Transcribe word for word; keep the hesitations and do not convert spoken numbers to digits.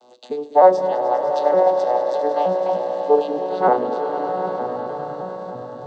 two thousand one,